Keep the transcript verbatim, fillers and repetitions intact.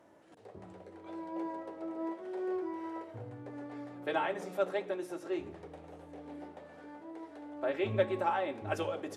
Wenn der eine sich verdrängt, dann ist das Regen. Bei Regen, da geht er ein. Also